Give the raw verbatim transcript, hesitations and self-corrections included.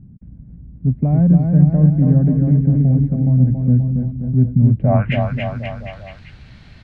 The flyer is sent out periodically to phones upon request with no charge.